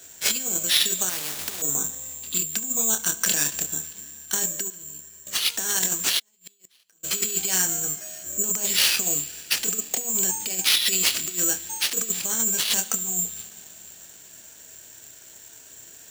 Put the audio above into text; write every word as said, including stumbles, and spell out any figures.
Села, вышивая дома, и думала о Кратово, о доме, старом, советском, деревянном, но большом, чтобы комнат пять-шесть было, чтобы ванна с окном.